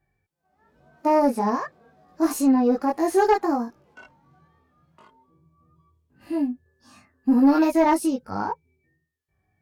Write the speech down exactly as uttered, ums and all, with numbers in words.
どうじゃわしの浴衣姿は。ふん、物珍しいか